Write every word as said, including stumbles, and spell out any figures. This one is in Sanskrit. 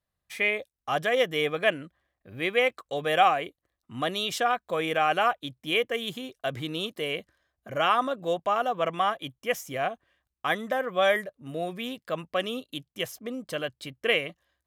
षे अजय देवगन्, विवेक् ओबेराय्, मनीषा कोयिराला इत्येतैः अभिनीते राम गोपाल वर्मा इत्यस्य अण्डर्वर्ल्ड् मूवी कम्पनी इत्यस्मिन् चलच्चित्रे